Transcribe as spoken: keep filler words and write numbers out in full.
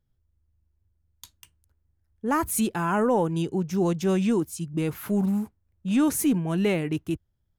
Láti àárọ̀ ni ojú ọjọ́ yóò ti gbẹ fúrú, yóò sì mọ́lẹ̀ rekete.